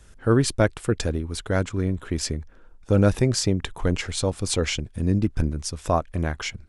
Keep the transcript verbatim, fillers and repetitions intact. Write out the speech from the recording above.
Her respect for Teddy was gradually increasing, though nothing seemed to quench her self-assertion and independence of thought and action.